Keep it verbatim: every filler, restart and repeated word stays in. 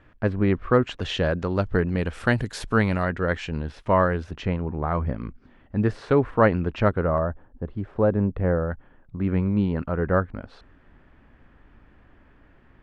As we approached the shed, the leopard made a frantic spring in our direction as far as the chain would allow him, and this so frightened the chukadar that he fled in terror, leaving me in utter darkness.